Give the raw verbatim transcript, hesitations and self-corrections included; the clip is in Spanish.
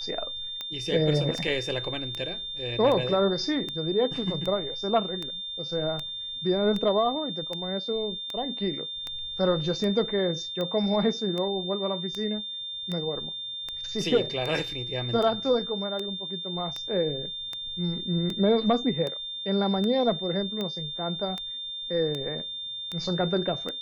demasiado. ¿Y si hay personas eh, que se la comen entera? Eh, oh, claro que sí. Yo diría que al contrario, esa es la regla. O sea, vienes del trabajo y te comes eso tranquilo. Pero yo siento que si yo como eso y luego vuelvo a la oficina, me duermo. Así sí, claro, definitivamente. Trato de comer algo un poquito más, eh, menos, más ligero. En la mañana, por ejemplo, nos encanta, eh, nos encanta el café.